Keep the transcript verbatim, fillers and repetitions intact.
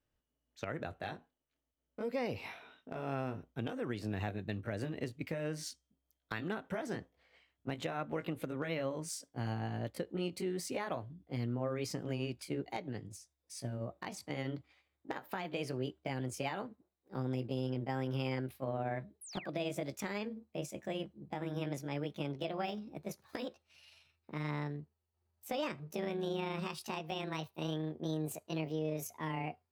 Sorry about that. Okay, uh, another reason I haven't been present is because I'm not present. My job working for the Rails uh, took me to Seattle and more recently to Edmonds. So I spend about five days a week down in Seattle, only being in Bellingham for a couple days at a time. Basically, Bellingham is my weekend getaway at this point. Um, so yeah, doing the uh, hashtag van life thing means interviews are